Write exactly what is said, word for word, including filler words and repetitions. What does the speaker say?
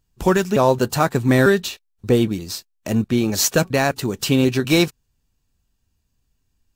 Reportedly all the talk of marriage, babies, and being a stepdad to a teenager gave